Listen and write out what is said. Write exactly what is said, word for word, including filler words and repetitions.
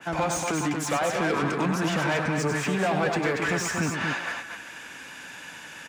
Apostel die Zweifel und Unsicherheiten so vieler heutiger Christen